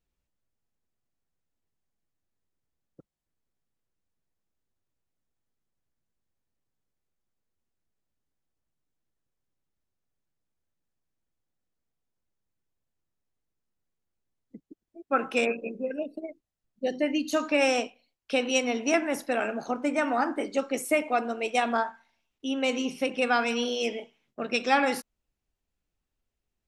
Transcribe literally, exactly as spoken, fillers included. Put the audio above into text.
Porque yo no sé, yo te he dicho que, que viene el viernes, pero a lo mejor te llamo antes, yo que sé, cuando me llama y me dice que va a venir, porque claro, es